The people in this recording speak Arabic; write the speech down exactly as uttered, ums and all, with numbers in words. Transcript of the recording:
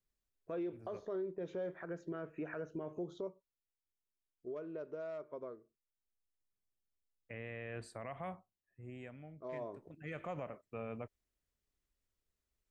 طيب بالظبط. اصلا انت شايف حاجه اسمها في حاجه اسمها فرصه، ولا ده قدر؟ آه، صراحة هي ممكن اه. تكون هي قدر ده.